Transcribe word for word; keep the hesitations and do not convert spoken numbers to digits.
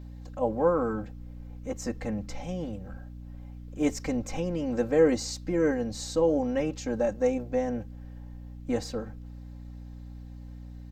a word, it's a container. It's containing the very spirit and soul nature that they've been, yes sir,